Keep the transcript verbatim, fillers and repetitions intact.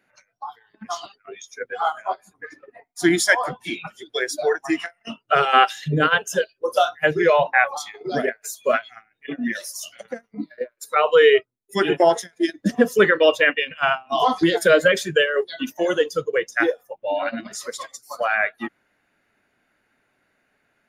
So you said compete. Did you play a sport at T C A? Uh, not to, as we all have to, right. Yes, but uh, yes. Okay. It's probably flicker ball champion. Flicker ball champion. Um, we, so I was actually there before they took away tackle football, and then they switched it to flag.